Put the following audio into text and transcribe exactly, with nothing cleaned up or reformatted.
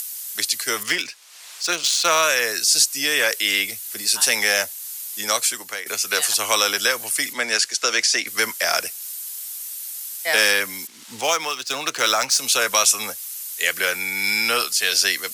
Hvis de kører vildt, så, så, øh, så stiger jeg ikke, fordi så Nej. tænker jeg, de er nok psykopater, så derfor ja. så holder jeg lidt lav profil, men jeg skal stadigvæk se, hvem er det. Ja. Øhm, hvorimod, hvis der er nogen, der kører langsomt, så er jeg bare sådan, jeg bliver nødt til at se, hvem